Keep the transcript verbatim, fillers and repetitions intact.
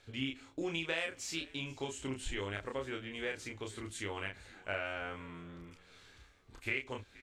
di universi in costruzione. A proposito di universi in costruzione, ehm, che con